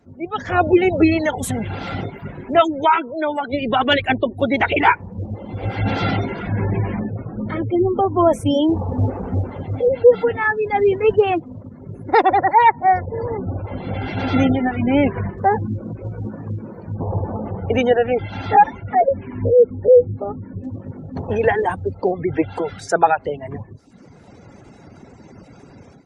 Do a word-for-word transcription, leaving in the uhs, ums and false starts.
Di ba kabilin-bilin ako sa'yo na huwag na huwag yung ibabalik ang tungkod ni Dakila? Ah, ganun ba, bossing? Hindi po namin narinig eh. Hindi nyo narinig. Huh? Hindi nyo narinig. Ilalapit ko ang bibig ko sa mga tenga nyo.